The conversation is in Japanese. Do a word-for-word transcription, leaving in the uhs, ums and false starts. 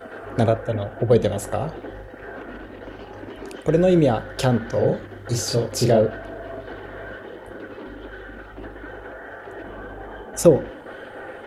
習ったの覚えてますか？これの意味は can と一緒、違う。そう。